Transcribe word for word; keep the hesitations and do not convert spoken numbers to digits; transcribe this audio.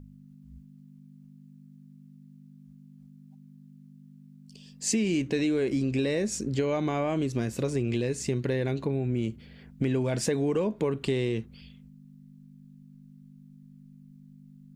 Sí, te digo, inglés, yo amaba a mis maestras de inglés, siempre eran como mi, mi lugar seguro porque